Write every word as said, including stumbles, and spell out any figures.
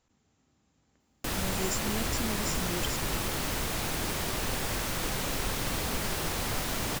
новые смерти новосибирск